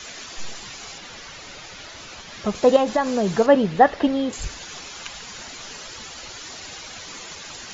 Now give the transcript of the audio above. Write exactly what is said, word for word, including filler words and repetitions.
Повторяй за мной, говори: заткнись.